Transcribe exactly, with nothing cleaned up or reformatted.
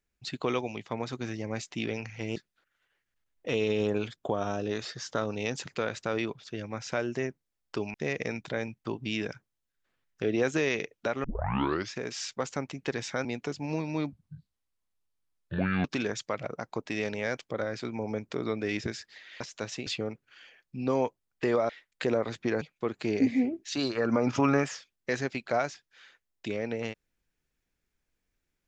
un psicólogo muy famoso que se llama Stephen Hay, el cual es estadounidense, él todavía está vivo. Se llama Sal de tu mente, entra en tu vida. Deberías de darlo, es, es bastante interesante, herramientas muy, muy útiles para la cotidianidad, para esos momentos donde dices, esta situación no te va a que la respirar, porque Ujú. sí, el mindfulness es eficaz, tiene